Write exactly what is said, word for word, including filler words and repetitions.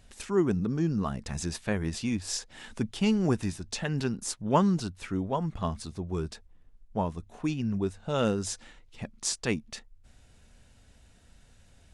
through in the moonlight as is fairies' use. The king with his attendants wandered through one part of the wood, while the queen with hers kept state.